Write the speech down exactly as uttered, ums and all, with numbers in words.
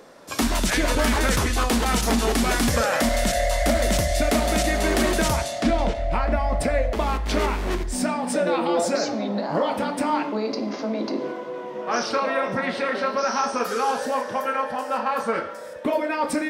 Taking no back from no backside. Hey, so don't be giving me that. Yo, I don't take back track. Sounds in the hustle. Rat-a-tat. Waiting for me to. I show you appreciation for the hazard. Last one coming up on the hazard. Going out to the